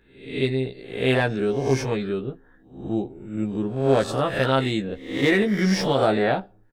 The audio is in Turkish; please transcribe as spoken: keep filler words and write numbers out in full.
beni eğlendiriyordu. Hoşuma gidiyordu. Bu gün grubu bu açıdan fena değildi. Gelelim gümüş madalyaya.